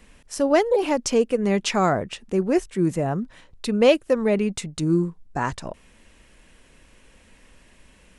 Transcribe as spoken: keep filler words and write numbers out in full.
So when they had taken their charge, they withdrew them to make them ready to do battle.